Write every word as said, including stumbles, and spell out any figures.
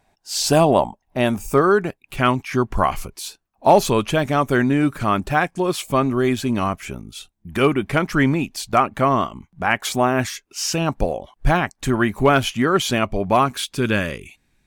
Sell them. And third, count your profits. Also, check out their new contactless fundraising options. Go to countrymeats.com backslash sample. Pack to request your sample box today.